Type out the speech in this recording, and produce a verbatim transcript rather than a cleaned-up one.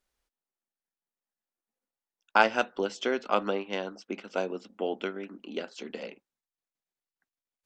I have blisters on my hands because I was bouldering yesterday.